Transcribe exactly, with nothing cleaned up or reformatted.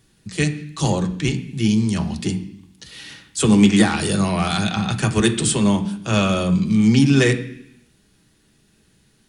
Okay? Corpi di ignoti. Sono migliaia, no? a, a Caporetto sono uh, mille